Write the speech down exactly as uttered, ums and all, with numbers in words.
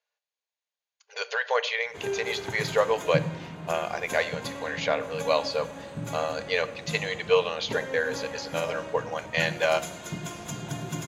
The three-point shooting continues to be a struggle, but uh, I think I U on two-pointers shot it really well. So, uh, you know, continuing to build on a strength there is, is another important one. And uh,